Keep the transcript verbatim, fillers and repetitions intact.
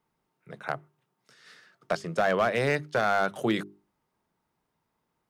นะครับตัดสินใจว่าเอ๊ะจะคุย